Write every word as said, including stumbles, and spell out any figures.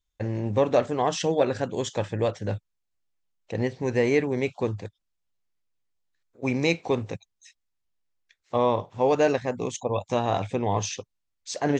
كان برضه ألفين وعشرة هو اللي خد اوسكار في الوقت ده. كان اسمه ذا يير وي ميك كونتاكت. وي ميك كونتاكت. اه، هو ده اللي خد اوسكار وقتها ألفين وعشرة. بس انا مش